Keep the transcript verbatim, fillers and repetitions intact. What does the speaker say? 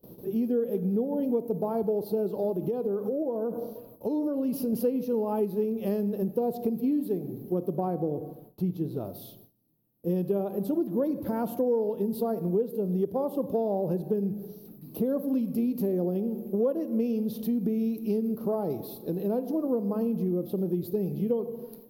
either ignoring what the Bible says altogether or overly sensationalizing and, and thus confusing what the Bible teaches us. And, uh, and so with great pastoral insight and wisdom, the Apostle Paul has been carefully detailing what it means to be in Christ. And, and I just want to remind you of some of these things. You don't